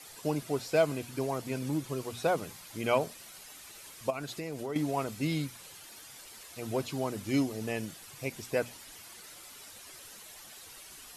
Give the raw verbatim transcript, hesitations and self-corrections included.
twenty-four seven if you don't want to be in the mood twenty-four seven, you know? But understand where you want to be and what you want to do, and then take the steps